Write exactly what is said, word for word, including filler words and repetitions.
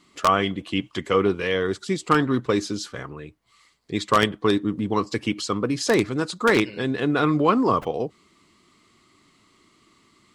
trying to keep Dakota there because he's trying to replace his family. He's trying to play, he wants to keep somebody safe, and that's great. And and on one level,